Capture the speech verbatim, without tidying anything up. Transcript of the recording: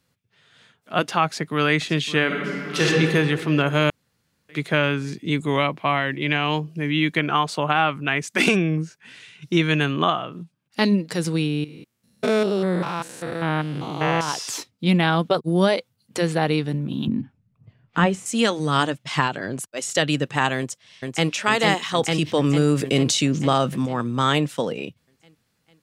a toxic relationship just because you're from the hood, because you grew up hard, you know? Maybe you can also have nice things even in love. And because we offer a lot, you know? But what does that even mean? I see a lot of patterns. I study the patterns and try to help people move into love more mindfully.